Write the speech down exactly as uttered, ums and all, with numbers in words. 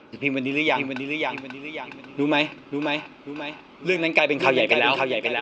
พิมพ์วันนี้หรือยังพิมพ์วันนี้หรือยังรู้ไหมรู้ไหมรู้ไหมเรื่องนั้นกลายเป็นข่าวใหญ่ไปแล้วข่าวใหญ่ไปแล้ว